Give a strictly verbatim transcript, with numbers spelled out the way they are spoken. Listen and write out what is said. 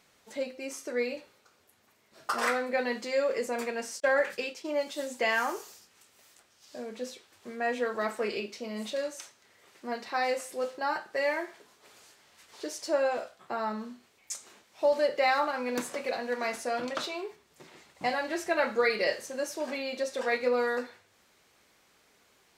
Take these three, and what I'm going to do is I'm going to start eighteen inches down, so just measure roughly eighteen inches. I'm going to tie a slip knot there. Just to um, hold it down, I'm going to stick it under my sewing machine, and I'm just going to braid it. So this will be just a regular